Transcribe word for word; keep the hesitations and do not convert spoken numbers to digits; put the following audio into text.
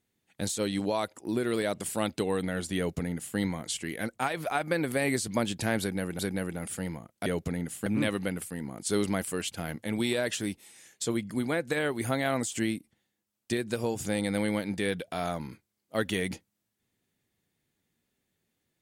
And so you walk literally out the front door, and there's the opening to Fremont Street. And I've I've been to Vegas a bunch of times. I've never I've never done Fremont. The opening to Fremont. I've never been to Fremont, so it was my first time. And we actually, so we we went there. We hung out on the street, did the whole thing, and then we went and did um, our gig.